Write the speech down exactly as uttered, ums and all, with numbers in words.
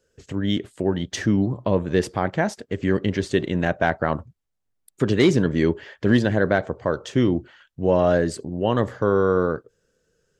three forty-two of this podcast if you're interested in that background. For today's interview, the reason I had her back for part two was one of her